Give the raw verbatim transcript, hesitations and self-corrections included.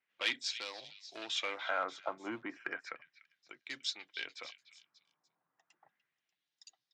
Batesville also has a movie theatre, the Gibson Theatre.